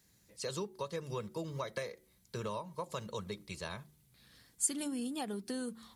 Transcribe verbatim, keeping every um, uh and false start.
sẽ giúp có thêm nguồn cung ngoại tệ, từ đó góp phần ổn định tỷ giá. Xin lưu ý nhà đầu tư,